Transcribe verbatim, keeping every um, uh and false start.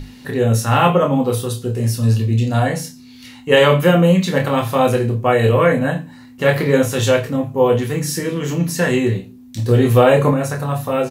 criança abra a mão das suas pretensões libidinais. E aí, obviamente, vem aquela fase ali do pai herói, né? Que a criança, já que não pode vencê-lo, junte-se a ele. Então ele vai e começa aquela fase